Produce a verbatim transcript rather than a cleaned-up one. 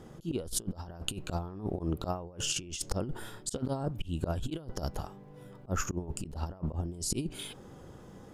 की अश्रुधारा के कारण उनका अवश्य स्थल सदा भीगा ही रहता था। अश्रुओं की धारा बहने से